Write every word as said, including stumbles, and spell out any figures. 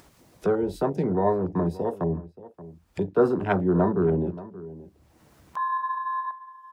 There is something wrong with my cell phone. It doesn't have your number in it.